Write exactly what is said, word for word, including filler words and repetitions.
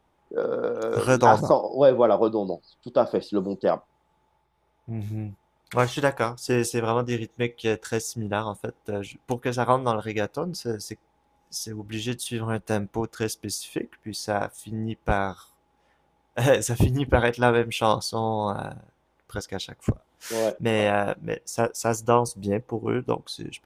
Euh, là, Redondant. sans- ouais, voilà, redondant. Tout à fait, c'est le bon terme. Mhm. Ouais, je suis d'accord. C'est, c'est vraiment des rythmiques euh, très similaires, en fait. Euh, je- pour que ça rentre dans le reggaeton, c'est, c'est, c'est obligé de suivre un tempo très spécifique, puis ça finit par, ça finit par être la même chanson, euh, presque à chaque fois. Ouais, Mais, ouais. euh, mais ça, ça se danse bien pour eux, donc c'est, je